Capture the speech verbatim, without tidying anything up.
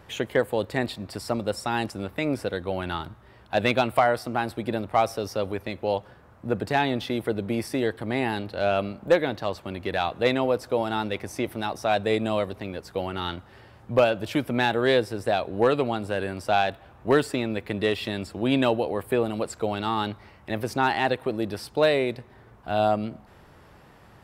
extra careful attention to some of the signs and the things that are going on. I think on fire sometimes we get in the process of we think, well, the battalion chief or the B C or command, um, they're going to tell us when to get out. They know what's going on. They can see it from the outside. They know everything that's going on. But the truth of the matter is, is that we're the ones that are inside. We're seeing the conditions. We know what we're feeling and what's going on. And if it's not adequately displayed, um,